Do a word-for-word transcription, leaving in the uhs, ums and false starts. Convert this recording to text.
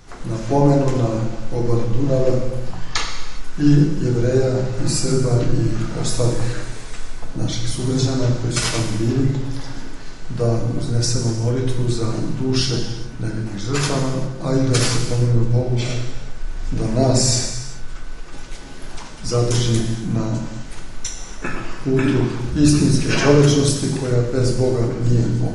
na pomenu na obali Dunava i Jevreja i Srba i ostalih naših sugrađana koji su tamo bili, da uznesemo molitvu za duše nevinih žrtava, a i da se pomolimo Bogu da nas zadrži na putu istinske čovečnosti koja bez Boga nije moguća.